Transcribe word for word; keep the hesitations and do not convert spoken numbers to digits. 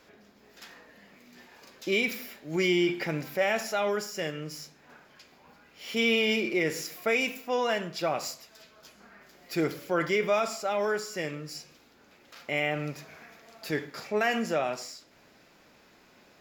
If we confess our sins, He is faithful and just to forgive us our sins and to cleanse us